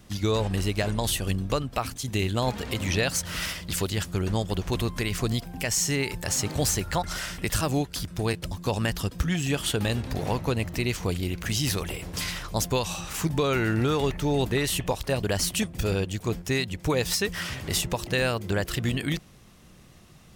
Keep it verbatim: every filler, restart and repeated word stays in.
Bigorre, mais également sur une bonne partie des Landes et du Gers. Il faut dire que le nombre de poteaux téléphoniques cassés est assez conséquent. Des travaux qui pourraient encore mettre plusieurs semaines pour reconnecter les foyers les plus isolés. En sport, football, le retour des supporters de la Stup du côté du Pau F C. Les supporters de la tribune ultra